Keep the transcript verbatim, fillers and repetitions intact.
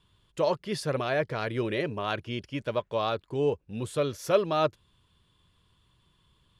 stock کی سرمایہ کاریوں نے مارکیٹ کی توقعات کو مسلسل مات